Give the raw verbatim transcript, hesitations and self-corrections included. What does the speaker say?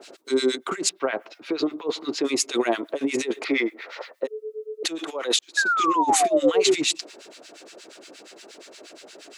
Uh, Chris Pratt fez um post no seu Instagram a dizer que uh, vinte e oito horas se tornou o filme mais visto